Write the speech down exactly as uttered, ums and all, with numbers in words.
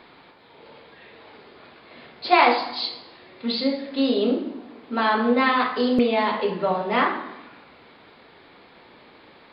Cześć! Wszystkim mam na imię Iwona.